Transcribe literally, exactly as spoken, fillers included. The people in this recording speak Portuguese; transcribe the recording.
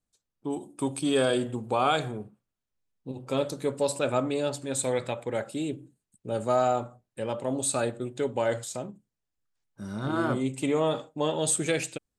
Tu, tu que é aí do bairro, um canto que eu posso levar, minha, minha sogra tá por aqui, levar ela para almoçar aí pelo teu bairro, sabe? Ah, E queria uma, uma, uma sugestão